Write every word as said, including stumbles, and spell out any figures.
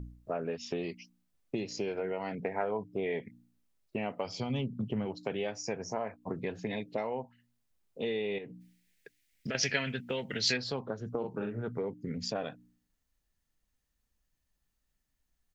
Vale, sí. Sí, sí, exactamente. Es algo que, que me apasiona y que me gustaría hacer, ¿sabes? Porque al fin y al cabo, eh, básicamente todo proceso, casi todo proceso se puede optimizar.